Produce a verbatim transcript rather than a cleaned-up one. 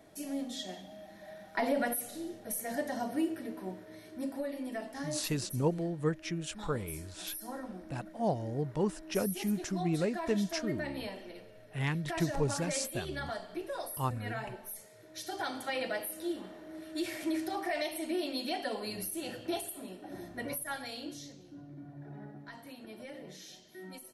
Зусім іншае. Але бацькі пасля гэтага выкліку ніколі не вяртаюцца. His noble virtues praise that all both judge you to relate them true and to possess them honored. Што там твае бацькі? Іх ніхто кроме цябе і не ведаў, і ўсе іх песні напісаныя іншымі. А ты не верыш?